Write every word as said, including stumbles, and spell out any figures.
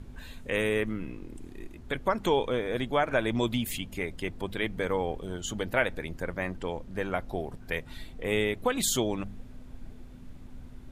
Eh, per quanto eh, riguarda le modifiche che potrebbero eh, subentrare per intervento della Corte, eh, quali sono?